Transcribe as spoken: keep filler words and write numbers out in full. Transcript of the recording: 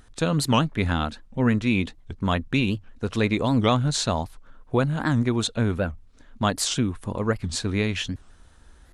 Terms might be had, or indeed it might be that Lady Ongar herself, when her anger was over, might sue for a reconciliation.